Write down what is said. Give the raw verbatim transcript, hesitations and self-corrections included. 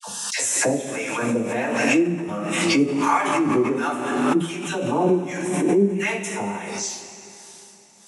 Set from the value should hardly big enough to keep the body neckties.